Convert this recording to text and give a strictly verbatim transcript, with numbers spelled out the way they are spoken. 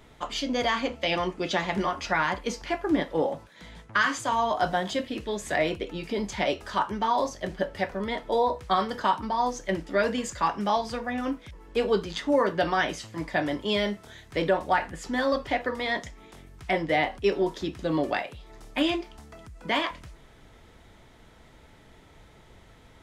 Option that I have found, which I have not tried, is peppermint oil. I saw a bunch of people say that you can take cotton balls and put peppermint oil on the cotton balls and throw these cotton balls around. It will deter the mice from coming in. They don't like the smell of peppermint, and that it will keep them away. And that